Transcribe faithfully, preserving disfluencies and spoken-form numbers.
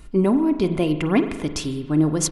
Nor did they drink the tea when it was